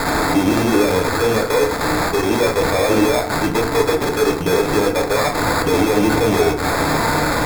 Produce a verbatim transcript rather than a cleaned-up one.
ibilbide guztienako segurako zabalua ikusteko prozesu berezi honetakoa begien ditzen dugu.